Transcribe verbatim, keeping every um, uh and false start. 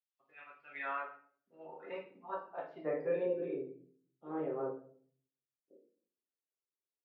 पे मतलब यार वो एक बहुत अच्छी जगह ग्रीनरी। हाँ यार।